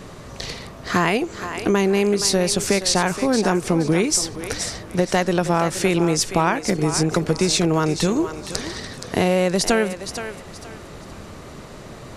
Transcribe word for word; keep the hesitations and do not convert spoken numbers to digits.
Hi, my name is uh, Sofia Exarchou and I'm from Greece. The title of our film is Park and it's in competition one two. Uh, the story of